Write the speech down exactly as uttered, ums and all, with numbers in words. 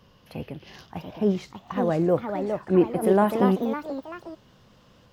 Taken. I hate, I hate how I look. How I look. I mean, it's a lot easier.